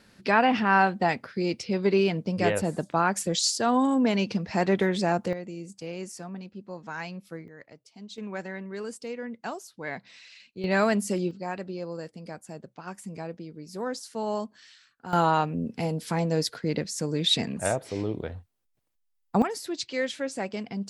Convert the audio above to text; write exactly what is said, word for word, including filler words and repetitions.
Got to have that creativity and think yes. outside the box. There's so many competitors out there these days, so many people vying for your attention, whether in real estate or elsewhere, you know, and so you've got to be able to think outside the box and got to be resourceful um, and find those creative solutions. Absolutely. I want to switch gears for a second and